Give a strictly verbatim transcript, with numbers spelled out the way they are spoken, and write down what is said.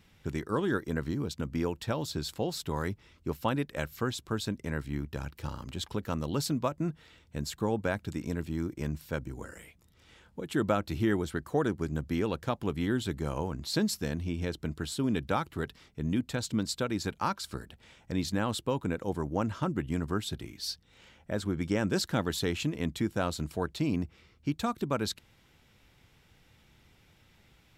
To the earlier interview, as Nabil tells his full story, you'll find it at first person interview dot com. Just click on the Listen button and scroll back to the interview in February. What you're about to hear was recorded with Nabil a couple of years ago, and since then he has been pursuing a doctorate in New Testament studies at Oxford, and he's now spoken at over one hundred universities. As we began this conversation in two thousand fourteen, he talked about his